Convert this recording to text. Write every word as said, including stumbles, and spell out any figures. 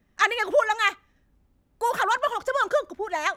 อันนี้ไงกูพูดแล้วไงกูขับรถมาหกชั่วโมงครึ่งกูพูดแล้ว